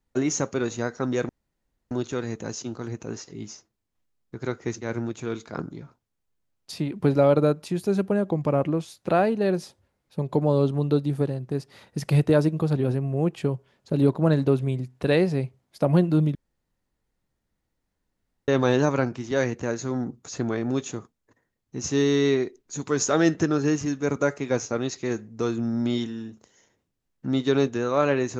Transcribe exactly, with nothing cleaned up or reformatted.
lista, pero sí va a cambiar mucho el G T A cinco al G T A seis. Yo creo que sí va a haber mucho el cambio. Sí, pues la verdad, si usted se pone a comparar los trailers, son como dos mundos diferentes. Es que G T A cinco salió hace mucho, salió como en el dos mil trece. Estamos en dos mil. Además, la franquicia de G T A eso se mueve mucho. Ese, supuestamente, no sé si es verdad que gastaron es que dos mil millones de dólares